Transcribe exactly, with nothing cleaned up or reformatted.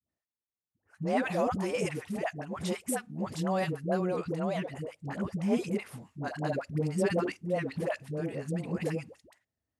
هيعمل حوارات، هيقرف الفرق. انا ما قلتش هيكسب، ما قلتش ان هو ياخد الدوري، ولا قلت ان هو يعمل اداء، انا قلت هيقرفهم. انا بالنسبه لي طريقه لعب الفرق في الدوري الاسباني مقرفه جدا.